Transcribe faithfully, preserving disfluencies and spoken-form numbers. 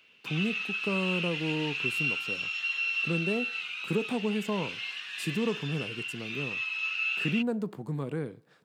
독립국가라고 볼 수는 없어요. 그런데 그렇다고 해서 지도로 보면 알겠지만요. 그린란드 보그마를